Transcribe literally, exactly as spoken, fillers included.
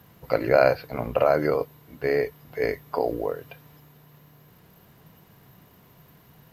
localidades en un radio de de Coward.